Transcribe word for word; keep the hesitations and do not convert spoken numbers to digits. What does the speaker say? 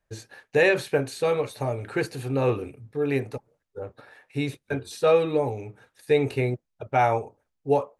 They have spent so much time, and Christopher Nolan, brilliant director, he spent so long thinking about what